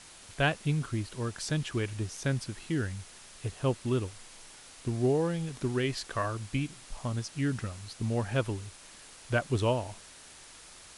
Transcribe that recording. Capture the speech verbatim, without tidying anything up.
If that increased or accentuated his sense of hearing, it helped little. The roaring of the race car beat upon his eardrums the more heavily. That was all.